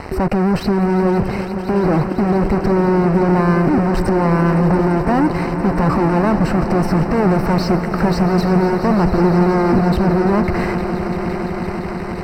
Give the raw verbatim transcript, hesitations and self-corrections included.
Zakegu zenei iro inbertitu duela industria inguruetan, eta jogala, urte zurte, edo fase desberdinetan, poligono desberdinak